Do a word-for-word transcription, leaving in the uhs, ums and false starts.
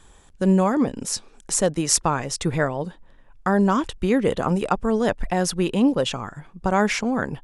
"The Normans," said these spies to Harold, "are not bearded on the upper lip as we English are, but are shorn.